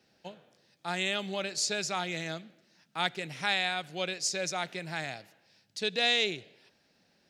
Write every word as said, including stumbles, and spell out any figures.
I am what it says I am. I can have what it says I can have. Today,